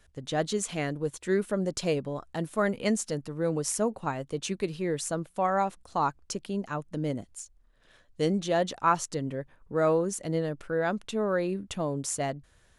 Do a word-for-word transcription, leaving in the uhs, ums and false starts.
The judge's hand withdrew from the table, and for an instant the room was so quiet that you could hear some far-off clock ticking out the minutes. Then Judge Ostrander rose and in a peremptory tone said,